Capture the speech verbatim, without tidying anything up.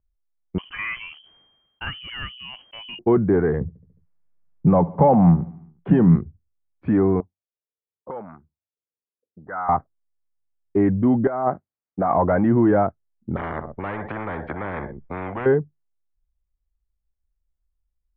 O dere nọ kom Kim til kom ga-eduga na ọganihu ya na nineteen ninety-nine mgbe